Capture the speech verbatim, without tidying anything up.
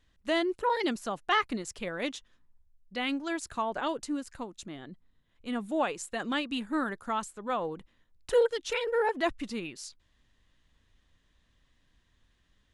Then, throwing himself back in his carriage, Danglars called out to his coachman, in a voice that might be heard across the road, "To the Chamber of Deputies!"